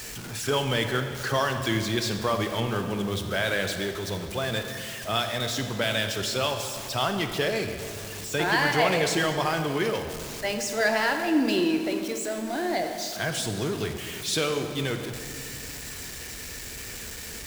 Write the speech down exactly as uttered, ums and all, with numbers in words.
filmmaker, car enthusiast, and probably owner of one of the most badass vehicles on the planet, uh, and a super badass herself, Tanya Kay. Thank Hi. you for joining us here on Behind the Wheel. Thanks for having me. Thank you so much. Absolutely. So, you know,